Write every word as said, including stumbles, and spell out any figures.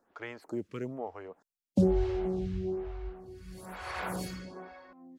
українською перемогою.